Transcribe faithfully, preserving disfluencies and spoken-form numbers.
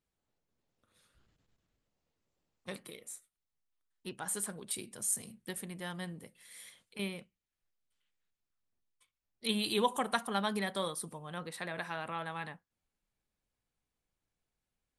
El queso. Y pase sanguchitos, sí, definitivamente. Eh, y, y vos cortás con la máquina todo, supongo, ¿no? Que ya le habrás agarrado la mano.